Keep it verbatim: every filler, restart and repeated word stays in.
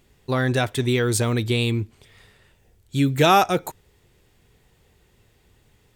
learned after the Arizona game. You got a